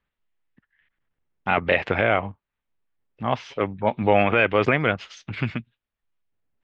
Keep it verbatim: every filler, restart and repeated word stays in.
Aberto real. Nossa, bom, bom, é, boas lembranças.